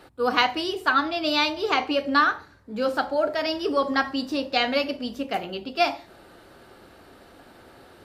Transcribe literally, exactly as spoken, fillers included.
तो हैप्पी सामने नहीं आएंगी, हैप्पी अपना जो सपोर्ट करेंगी वो अपना पीछे कैमरे के पीछे करेंगे, ठीक है।